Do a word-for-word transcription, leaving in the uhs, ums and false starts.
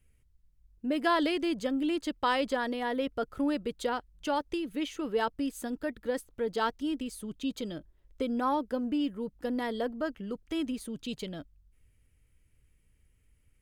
मेघालय दे जंगलें च पाए जाने आह्‌ले पक्खरुएं बिच्चा चौत्ती विश्वव्यापी संकटग्रस्त प्रजातियें दी सूची च न ते नौ गंभीर रूप कन्नै लगभग लुप्तें दी सूची च न।